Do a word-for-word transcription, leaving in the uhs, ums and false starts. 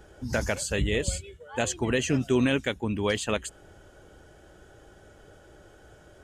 de Carcellers descobreix un túnel que condueix a l'exterior.